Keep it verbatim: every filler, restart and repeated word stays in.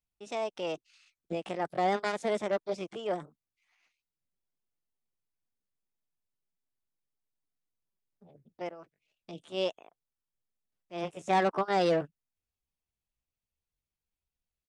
Dice de que, de que la prueba de marzo le salió positiva. Pero es que, es que se habló con ellos.